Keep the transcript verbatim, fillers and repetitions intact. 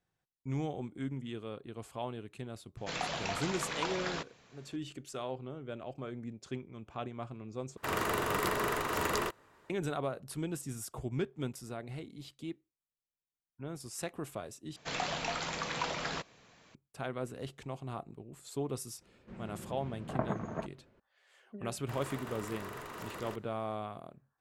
nur um irgendwie ihre, ihre Frau und ihre Kinder supporten zu können. Sind es Engel? Natürlich gibt es da auch, ne? Werden auch mal irgendwie ein Trinken und Party machen und sonst was. Engel sind aber zumindest dieses Commitment zu sagen, hey, ich gebe, ne, so Sacrifice, ich teilweise echt knochenharten Beruf, so dass es meiner Frau und meinen Kindern gut geht. Und das wird häufig übersehen. Und ich glaube, da